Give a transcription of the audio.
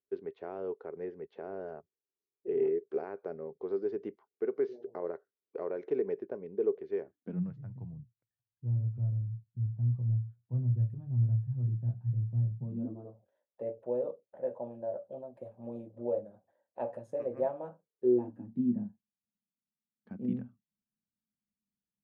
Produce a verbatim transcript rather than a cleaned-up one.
desmechado, carne desmechada, eh, plátano, cosas de ese tipo. Pero pues ahora, ahora el que le mete también de lo que sea, pero no es tan común. Claro, claro, no es tan común. Bueno, ya que me nombraste ahorita arepa de pollo, hermano, te puedo recomendar una que es muy buena. Acá se le Ujú. llama la catira. Y Catira.